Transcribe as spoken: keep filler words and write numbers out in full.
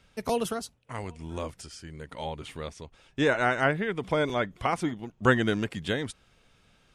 Nick Aldis wrestle? I would love to see Nick Aldis wrestle. Yeah, I, I hear the plan, like possibly bringing in Mickie James.